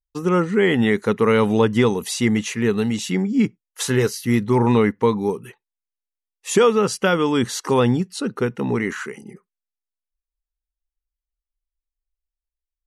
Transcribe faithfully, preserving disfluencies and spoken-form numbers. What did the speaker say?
раздражение, которое овладело всеми членами семьи вследствие дурной погоды, все заставило их склониться к этому решению.